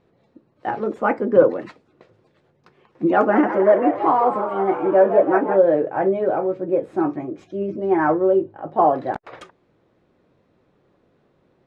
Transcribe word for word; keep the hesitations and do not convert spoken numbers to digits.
That looks like a good one. And y'all going to have to let me pause a minute and go get my glue. I knew I would forget something. Excuse me, and I really apologize.